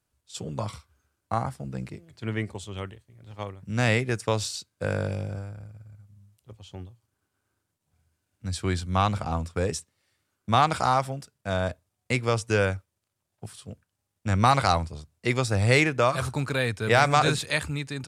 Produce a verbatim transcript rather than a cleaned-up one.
zondagavond, denk ik. Toen de winkels er zo dicht gingen, de scholen. Nee, dat was... Uh... Dat was zondag. Nee, sorry, is het maandagavond geweest. Maandagavond, uh, ik was de... Of Nee, maandagavond was het. Ik was de hele dag... Even concreet. Hè? Ja, maar dit is echt niet... In...